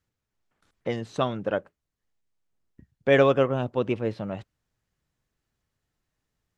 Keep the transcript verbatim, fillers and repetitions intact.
en soundtrack. Pero creo que en Spotify eso no es.